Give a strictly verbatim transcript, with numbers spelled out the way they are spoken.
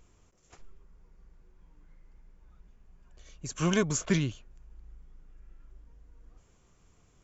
исправляй быстрей